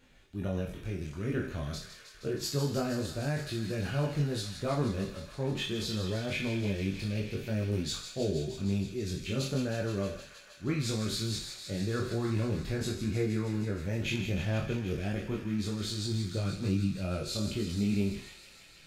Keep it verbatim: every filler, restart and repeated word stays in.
We don't have to pay the greater cost, but it still dials back to then how can this government approach this in a rational way to make the families whole? I mean, is it just a matter of resources and therefore, you know, intensive behavioral intervention can happen with adequate resources and you've got maybe uh, some kids needing